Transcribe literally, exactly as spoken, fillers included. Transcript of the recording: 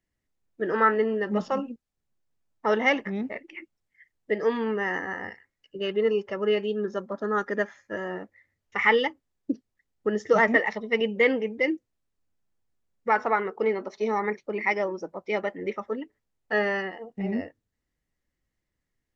بنقوم عاملين البصل. هقولها لك مم. هقولها لك. بنقوم آه، جايبين الكابوريا دي مظبطينها كده في في حله، ونسلقها مم. سلقه خفيفه جدا جدا. بعد طبعا ما تكوني نضفتيها وعملتي كل حاجه وظبطيها بقت نضيفه فل. آه مم. آه